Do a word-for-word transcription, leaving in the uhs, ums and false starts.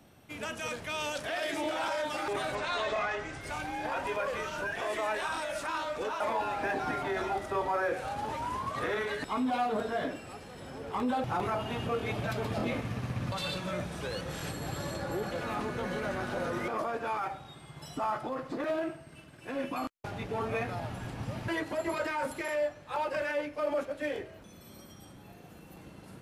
আদিবাসী সম্প্রদায় এবং দেশটিকে মুক্ত করে এই আমজাদ হোসেন আমরা আমরা তীব্র চিন্তা করছি তা করছেন এই বাংলাদেশি করবেন এই প্রতিবাদে আজকে আমাদের এই কর্মসূচি